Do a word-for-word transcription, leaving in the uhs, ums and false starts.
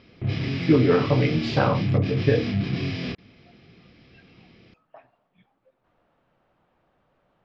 You feel your humming sound from the pit.